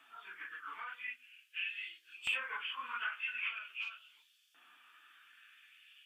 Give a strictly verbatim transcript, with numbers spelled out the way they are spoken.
السلك الدبلوماسي اللي نشارك بشكون من تحديد الحالة الحاسمة